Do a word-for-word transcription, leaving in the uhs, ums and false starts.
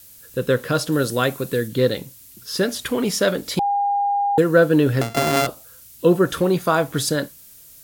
that their customers like what they're getting. Since twenty seventeen, their revenue has gone up over twenty-five percent.